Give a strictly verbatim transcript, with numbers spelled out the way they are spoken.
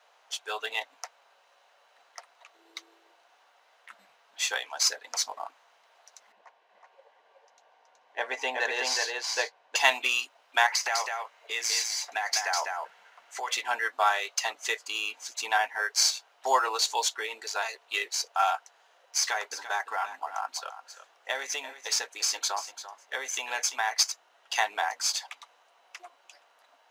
Just building it. I'll show you my settings. Hold on. Everything, Everything that is that is that can be maxed out, out is, is maxed, maxed out. out. fourteen hundred by ten fifty, fifty-nine hertz, borderless full screen because I use uh, Skype in the background and whatnot. So everything, everything except these things off. Everything that's maxed can maxed.